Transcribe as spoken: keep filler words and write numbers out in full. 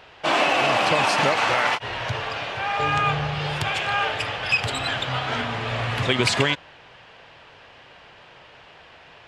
Tough step back. Cleveland screen.